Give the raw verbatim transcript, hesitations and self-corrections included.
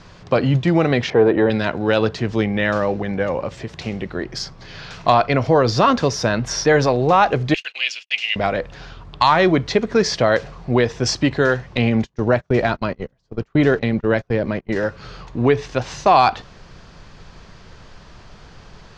but you do want to make sure that you're in that relatively narrow window of fifteen degrees. Uh, in a horizontal sense, there's a lot of different ways of thinking about it. I would typically start with the speaker aimed directly at my ear, so the tweeter aimed directly at my ear, with the thought